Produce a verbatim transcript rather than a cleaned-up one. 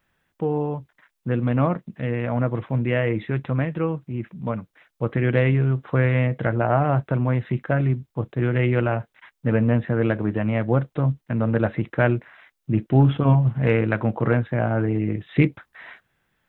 del menor eh, a una profundidad de dieciocho metros y bueno, posterior a ello fue trasladada hasta el muelle fiscal y posterior a ello a las dependencias de la Capitanía de Puerto, en donde la fiscal dispuso eh, la concurrencia de S I P